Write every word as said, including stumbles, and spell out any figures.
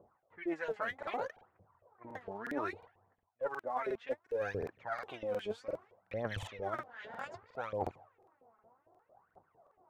two days after I got it. I'm like, really? Never got it, checked the tracking, it was just like damaged, you know? So,